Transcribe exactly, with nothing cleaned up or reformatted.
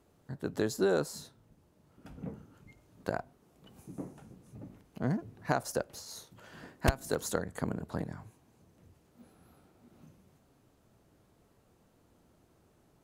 that there's this, that. All right, half steps. Half steps starting to come into play now.